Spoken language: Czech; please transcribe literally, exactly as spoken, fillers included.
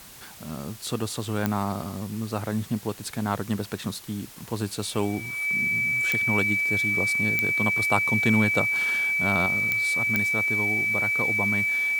co dosazuje na zahraničně politické národně bezpečnostní pozice, jsou všechno lidi, kteří vlastně, je to naprostá kontinuita s administrativou Baracka Obamy.